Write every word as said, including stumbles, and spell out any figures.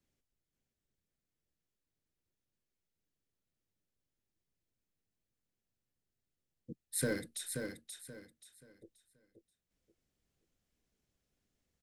Certo, certo, certo, certo, certo.